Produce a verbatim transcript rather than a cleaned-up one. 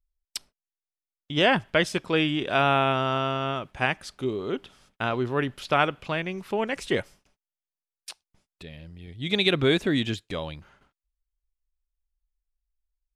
yeah, basically, uh, PAX good. Uh, we've already started planning for next year. Damn you. You going to get a booth or are you just going?